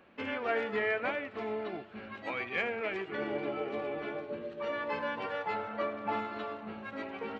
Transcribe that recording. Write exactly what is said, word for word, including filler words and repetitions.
为也来读，我也来读。